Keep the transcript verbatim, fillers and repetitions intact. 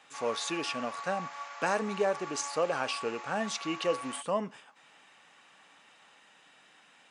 فارسی رو شناختم برمیگرده به سال هشتاد و پنج که یکی از دوستام